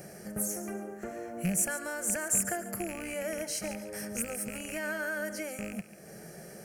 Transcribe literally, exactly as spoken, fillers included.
Ja sama zaskakuję się, znów mija dzień.